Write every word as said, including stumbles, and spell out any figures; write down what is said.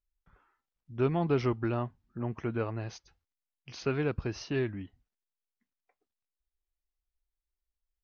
Demande à Jobelin, l'oncle d'Ernest, il savait l'apprécier, lui.